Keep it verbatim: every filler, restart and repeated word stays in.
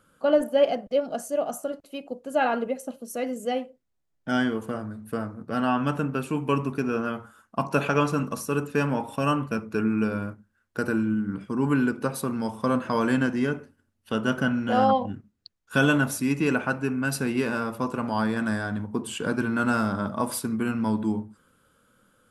قال ازاي قد ايه مؤثرة وأثرت فيك وبتزعل على اللي بيحصل في الصعيد ازاي. ايوه فاهمك فاهمك انا عامه بشوف برضو كده. انا اكتر حاجه مثلا اثرت فيها مؤخرا كانت ال كانت الحروب اللي بتحصل مؤخرا حوالينا ديت. فده كان اه. خلى نفسيتي الى حد ما سيئه فتره معينه، يعني ما كنتش قادر ان انا افصل بين الموضوع.